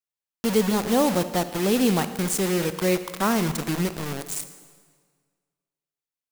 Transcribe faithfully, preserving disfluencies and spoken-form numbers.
He did not know but that the lady might consider it a great crime to be mittenless.